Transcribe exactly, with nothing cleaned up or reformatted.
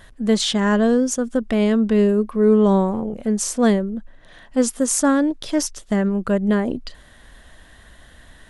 The shadows of the bamboo grew long and slim as the sun kissed them good night.